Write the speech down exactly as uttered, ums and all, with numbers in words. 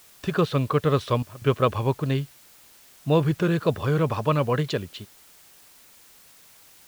ଆର୍ଥିକ ସଙ୍କଟର ସମ୍ଭାବ୍ୟ ପ୍ରଭାବକୁ ନେଇ ମୋ ଭିତରେ ଏକ ଭୟର ଭାବନା ବଢ଼ିଚାଲିଛି।